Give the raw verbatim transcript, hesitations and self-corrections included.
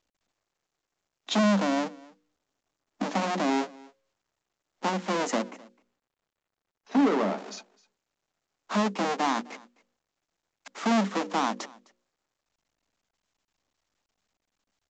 Java, value, aphasic. Theorize. Harken back. Food for thought.